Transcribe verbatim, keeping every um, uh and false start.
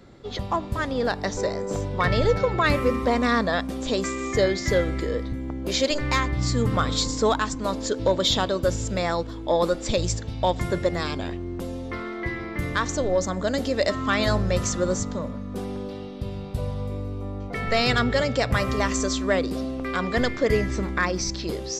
of vanilla essence. Vanilla combined with banana tastes so so good. You shouldn't add too much so as not to overshadow the smell or the taste of the banana. Afterwards, I'm gonna give it a final mix with a spoon. Then I'm gonna get my glasses ready. I'm gonna put in some ice cubes.